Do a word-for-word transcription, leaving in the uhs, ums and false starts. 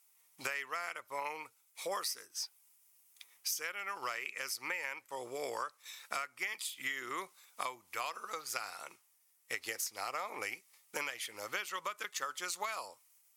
They ride upon horses, set in array as men for war against you, O daughter of Zion, against not only the nation of Israel, but the church as well.